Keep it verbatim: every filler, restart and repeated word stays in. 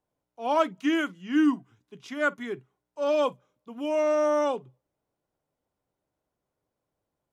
I give you the champion of the world.